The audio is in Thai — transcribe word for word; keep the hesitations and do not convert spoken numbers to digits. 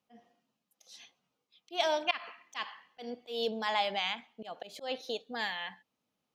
พี่เอิร์กอยากจัดเป็นธีมอะไรไหมเดี๋ยวไปช่วยคิดมา